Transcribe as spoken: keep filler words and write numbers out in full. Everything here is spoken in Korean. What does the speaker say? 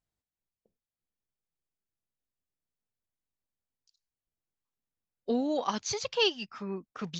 오, 아, 치즈케이크 그, 그